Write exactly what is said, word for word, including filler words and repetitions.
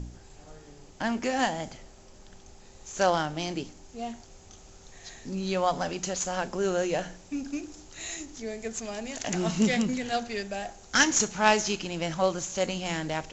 I'm good. So, uh, Mandy. Yeah? You won't let me touch the hot glue, will you? You want to get some on you? No, okay, I can help you with that. I'm surprised you can even hold a steady hand after